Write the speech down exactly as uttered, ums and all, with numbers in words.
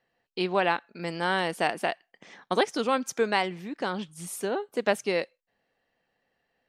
Et voilà, maintenant, heu, ça ça on dirait que c'est toujours un petit peu mal vu quand je dis ça, tu sais, parce que